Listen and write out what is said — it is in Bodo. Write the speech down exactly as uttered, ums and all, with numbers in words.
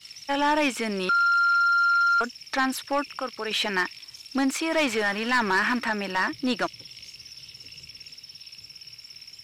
केराला रायजोनि ट्रान्सपोर्ट कर्परेशना मोनसे रायजोआरि लामा हान्थामेला निगम।